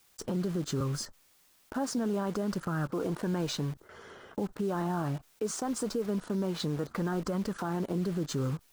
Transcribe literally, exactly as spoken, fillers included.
individuals. Personally identifiable information, or P I I, is sensitive information that can identify an individual.